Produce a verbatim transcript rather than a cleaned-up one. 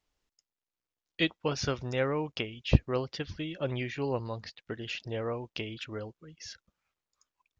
It was of narrow gauge, relatively unusual amongst British narrow gauge railways.